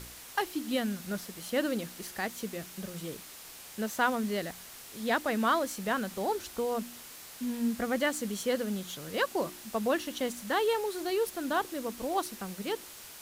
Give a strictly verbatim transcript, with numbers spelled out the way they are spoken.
офигенно на собеседованиях искать себе друзей. На самом деле, я поймала себя на том, что, проводя собеседование человеку, по большей части, да, я ему задаю стандартные вопросы, там, где